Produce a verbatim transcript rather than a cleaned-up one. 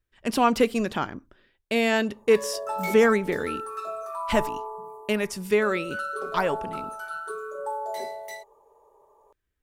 And so I'm taking the time. And it's very, very heavy. And it's very eye-opening.